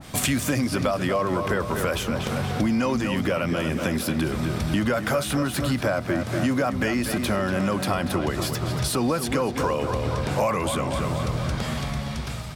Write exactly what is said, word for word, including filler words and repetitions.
A few things about the auto repair profession. We know that you got a million things to do. You got customers to keep happy, you got bays to turn, and no time to waste. So let's go, Pro. AutoZone.